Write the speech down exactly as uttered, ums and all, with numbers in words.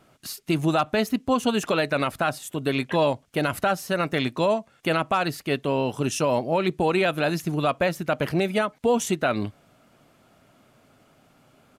Στη Βουδαπέστη πόσο δύσκολα ήταν να φτάσεις στον τελικό και να φτάσεις σε ένα τελικό και να πάρεις και το χρυσό? Όλη η πορεία δηλαδή στη Βουδαπέστη, τα παιχνίδια, πώς ήταν?